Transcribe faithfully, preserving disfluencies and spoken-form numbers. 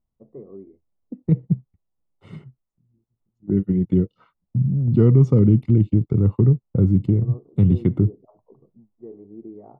Ya te odié. Definitivo. Yo no sabría qué elegir, te lo juro. Así que No, yo, elige tú. yo tampoco. Yo elegiría